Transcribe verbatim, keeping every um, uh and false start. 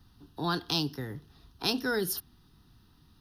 on Anchor. Anchor is